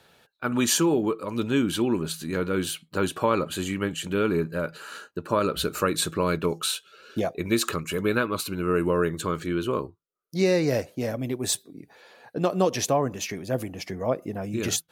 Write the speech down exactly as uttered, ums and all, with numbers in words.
And we saw on the news, all of us, you know, those those pile-ups, as you mentioned earlier, uh, the pile-ups at freight supply docks yeah. in this country. I mean, that must have been a very worrying time for you as well. Yeah, yeah, yeah. I mean, it was not not just our industry; it was every industry, right? You know, you yeah. just